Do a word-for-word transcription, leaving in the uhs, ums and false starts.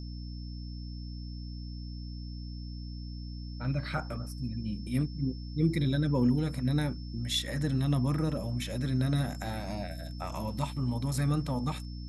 عندك حق، بس يعني يمكن يمكن اللي انا بقوله لك ان انا مش قادر ان انا ابرر، او مش قادر ان انا آه، اوضح له الموضوع زي ما انت وضحت.